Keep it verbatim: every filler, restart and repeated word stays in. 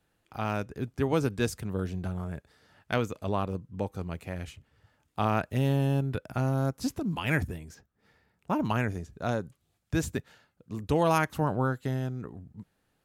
Uh, it, there was a disk conversion done on it. That was a lot of the bulk of my cash. Uh, and uh, just the minor things. A lot of minor things. Uh, this thing, door locks weren't working.